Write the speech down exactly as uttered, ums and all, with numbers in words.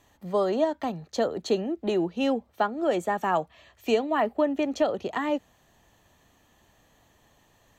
Với cảnh chợ chính đìu hiu, vắng người ra vào, phía ngoài khuôn viên chợ thì ai